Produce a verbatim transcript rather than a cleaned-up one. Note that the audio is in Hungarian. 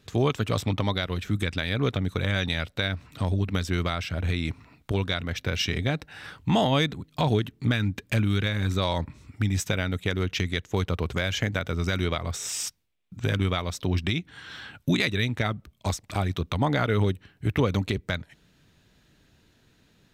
volt, vagy azt mondta magáról, hogy független jelölt, amikor elnyerte a hódmezővásárhelyi polgármesterséget. Majd, ahogy ment előre ez a miniszterelnök jelöltségért folytatott verseny, tehát ez az előválaszt előválasztós díj, úgy egyre inkább azt állította magáról, hogy ő tulajdonképpen